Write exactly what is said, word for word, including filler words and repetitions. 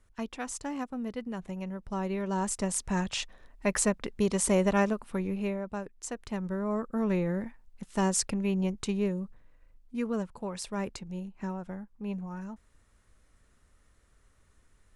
I trust I have omitted nothing in reply to your last despatch, except it be to say that I look for you here about September or earlier, if that's convenient to you. You will of course write to me, however, meanwhile.